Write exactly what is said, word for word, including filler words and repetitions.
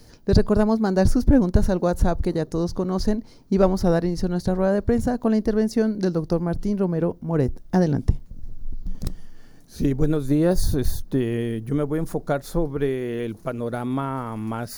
Les recordamos mandar sus preguntas al WhatsApp que ya todos conocen y vamos a dar inicio a nuestra rueda de prensa con la intervención del doctor Martín Romero Moret. Adelante. Sí, buenos días. Este, yo me voy a enfocar sobre el panorama más